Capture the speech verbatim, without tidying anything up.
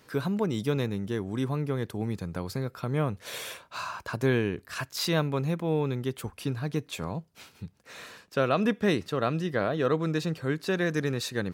그 한 번 이겨내는 게 우리 환경에 도움이 된다고 생각하면 하, 다들 같이 한번 해보는 게 좋긴 하겠죠. 자, 람디페이, 저 람디가 여러분 대신 결제를 해드리는 시간입니다.